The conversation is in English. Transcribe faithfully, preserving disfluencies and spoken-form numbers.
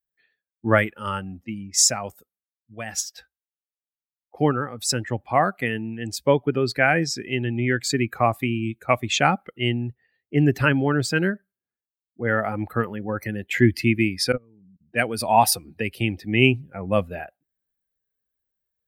right on the southwest corner of Central Park, and, and spoke with those guys in a New York City coffee coffee shop in in the Time Warner Center, where I'm currently working at True T V. So that was awesome. They came to me. I love that.